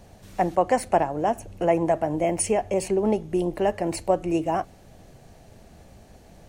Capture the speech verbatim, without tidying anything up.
En poques paraules, la independència és l'únic vincle que ens pot lligar